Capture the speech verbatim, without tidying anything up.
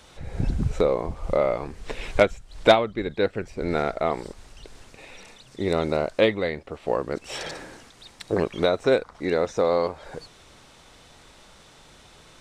So um, that's that would be the difference in the um, you know, in the egg laying performance. That's it. You know, so